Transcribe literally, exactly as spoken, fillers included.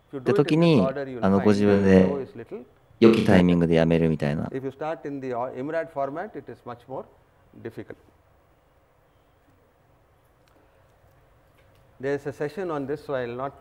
って時にあのご自分で良きタイミングでやめるみたいな。There is a session on this, so I will not